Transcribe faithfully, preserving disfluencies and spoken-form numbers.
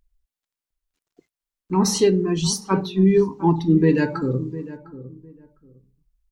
L'ancienne magistrature en tombait d'accord.